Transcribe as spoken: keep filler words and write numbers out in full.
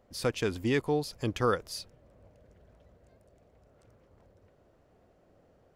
such as vehicles and turrets.